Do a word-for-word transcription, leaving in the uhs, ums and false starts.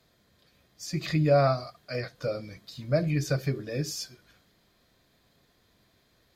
s'écria Ayrton, qui, malgré sa faiblesse